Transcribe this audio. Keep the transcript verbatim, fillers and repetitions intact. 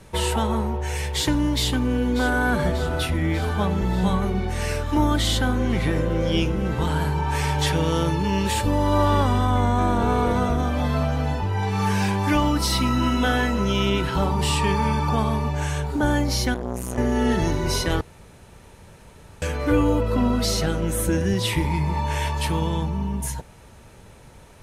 霜，声声慢去惶惶，陌上人影晚成霜。柔情满溢好时光，满相思乡，如故乡思去终藏。